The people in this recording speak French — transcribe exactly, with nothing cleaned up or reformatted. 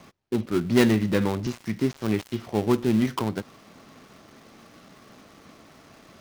On peut bien évidemment discuter sur les chiffres retenus quant à